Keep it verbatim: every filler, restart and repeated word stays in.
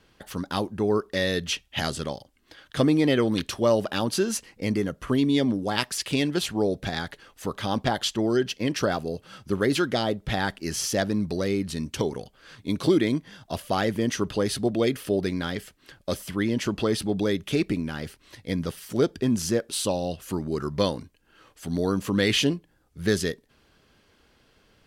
from Outdoor Edge has it all. Coming in at only twelve ounces and in a premium wax canvas roll pack for compact storage and travel, the Razor Guide pack is seven blades in total, including a five inch replaceable blade folding knife, a three inch replaceable blade caping knife, and the flip and zip saw for wood or bone. For more information, visit